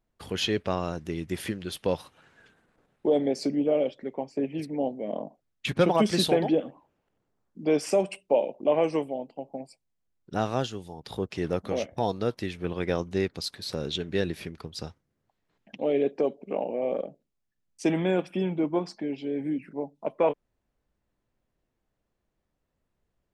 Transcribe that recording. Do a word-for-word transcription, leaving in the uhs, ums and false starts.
accroché par des, des films de sport. Ouais, mais celui-là, là, je te le conseille vivement. Ben, Tu peux me surtout rappeler si son t'aimes nom? bien. De Southpaw, La rage au ventre en français. La rage au ventre. Ok, d'accord. Je Ouais. prends en note et je vais le regarder parce que ça, j'aime bien les films comme ça. Ouais, il est top. Genre, euh, c'est le meilleur film de boxe que j'ai vu, tu vois. À part